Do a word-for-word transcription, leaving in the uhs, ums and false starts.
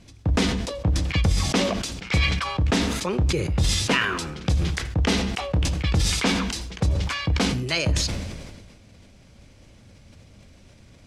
Funky down. Nasty.